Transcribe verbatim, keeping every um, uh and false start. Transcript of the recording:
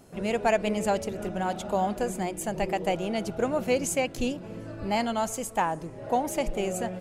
Primeiro, parabenizar o Tribunal de Contas, né, de Santa Catarina, de promover isso aqui, né, no nosso estado. Com certeza